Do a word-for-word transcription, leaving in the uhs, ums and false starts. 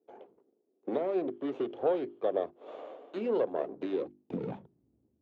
Noin pysyt hoikkana ilman diettejä.